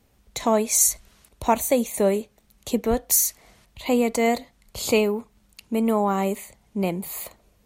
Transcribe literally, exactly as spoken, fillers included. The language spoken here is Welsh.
toes, porthaethwy, cibwts, rhaeadr, lliw, minoaidd, nymff.